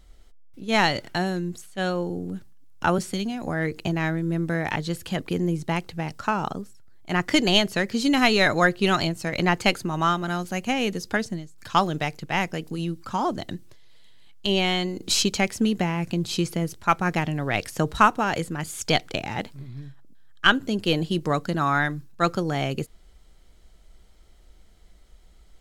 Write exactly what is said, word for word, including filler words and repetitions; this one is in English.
Yeah. Um. So I was sitting at work, and I remember I just kept getting these back-to-back calls, and I couldn't answer because you know how you're at work, you don't answer. And I text my mom, and I was like, hey, this person is calling back-to-back. Like, will you call them? And she texts me back, and she says, Papa got in a wreck. So Papa is my stepdad. Mm-hmm. I'm thinking he broke an arm, broke a leg.